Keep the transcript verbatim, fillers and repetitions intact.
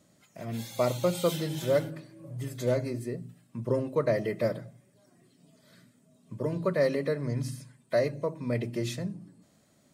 And purpose of this drug, this drug is a bronchodilator. Bronchodilator means type of medication